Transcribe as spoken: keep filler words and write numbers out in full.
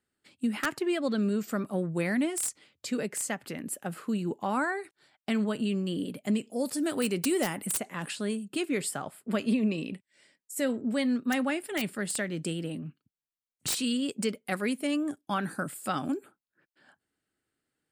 You have to be able to move from awareness to acceptance of who you are and what you need. And the ultimate way to do that is to actually give yourself what you need. So when my wife and I first started dating, she did everything on her phone.